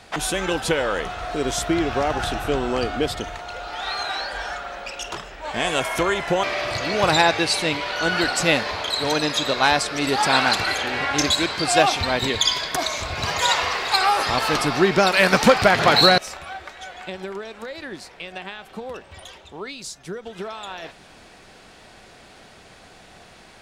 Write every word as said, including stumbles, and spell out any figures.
Singletary. Look at the speed of Robertson filling lane. Missed him. And a three-point. You want to have this thing under ten going into the last media timeout. You need a good possession right here. Offensive rebound and the putback by Brad. And the Red Raiders in the half court. Reese dribble drive.